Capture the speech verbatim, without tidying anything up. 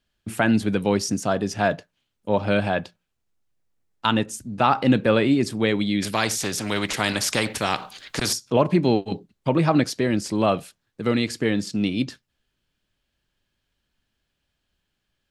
friends with the voice inside his head or her head. And it's that inability is where we use vices and where we try and escape that. Because a lot of people probably haven't experienced love. They've only experienced need.